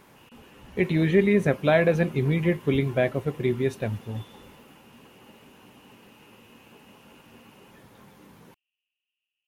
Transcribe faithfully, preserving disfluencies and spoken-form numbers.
It usually is applied as an immediate pulling back of a previous tempo.